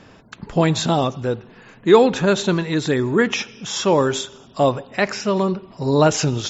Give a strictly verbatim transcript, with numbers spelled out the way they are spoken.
points out that the Old Testament is a rich source of excellent lessons